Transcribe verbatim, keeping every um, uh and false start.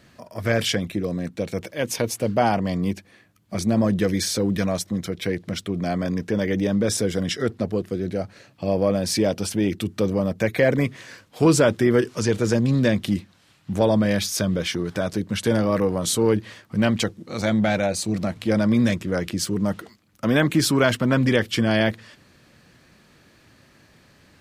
a versenykilométer. Tehát edzhetsz te bármennyit, az nem adja vissza ugyanazt, mint hogyha itt most tudnál menni. Tényleg egy ilyen Besseggen is öt napot, vagy hogy a, ha a Valenciát azt végig tudtad volna tekerni. Hozzátéve, hogy azért ezzel mindenki valamelyest szembesül. Tehát itt most tényleg arról van szó, hogy, hogy nem csak az emberrel szúrnak ki, hanem mindenkivel kiszúrnak. Ami nem kiszúrás, mert nem direkt csinálják,